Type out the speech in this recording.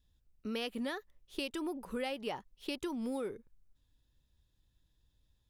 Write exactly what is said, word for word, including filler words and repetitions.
মেঘনা, সেইটো মোক ঘূৰাই দিয়া। সেইটো মোৰ!